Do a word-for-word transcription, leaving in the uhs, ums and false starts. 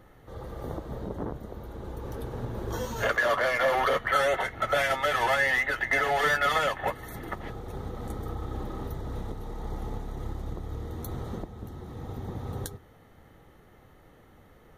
If y'all can't hold up traffic in the damn middle lane, you got to get over in the left one.